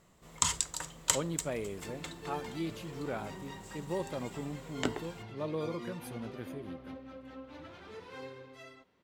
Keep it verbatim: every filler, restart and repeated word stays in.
Ogni paese ha dieci giurati che votano con un punto la loro canzone preferita.